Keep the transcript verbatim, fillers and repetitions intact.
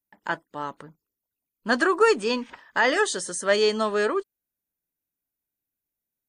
от папы. На другой день Алеша со своей новой ручкой